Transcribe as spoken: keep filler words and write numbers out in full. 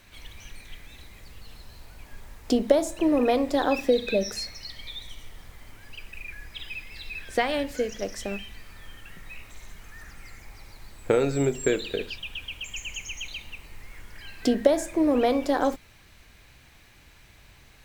Die besten Momente auf Filmplex. Sei ein Filmplexer. Hören Sie mit Filmplex. Die besten Momente auf